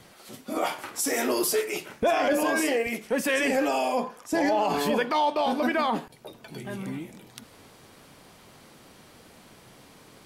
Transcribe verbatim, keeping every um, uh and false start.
Say hello, Sadie. Hey, hello, Sadie. Hey, Sadie. Say hello. Say hello. Oh, she's like, no, no, let me know.